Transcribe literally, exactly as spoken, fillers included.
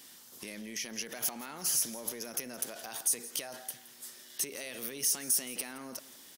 Bienvenue chez M G Performance. On va vous présenter notre Arctic quatre T R V cinq cent cinquante